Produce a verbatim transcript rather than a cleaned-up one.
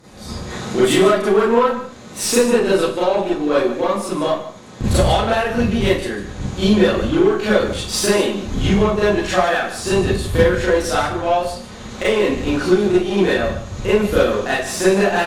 Would you like to win one? Cinda does a ball giveaway once a month. To automatically be entered, email your coach saying you want them to try out Cinda's Fair Trade soccer balls and include the email info at Cinda.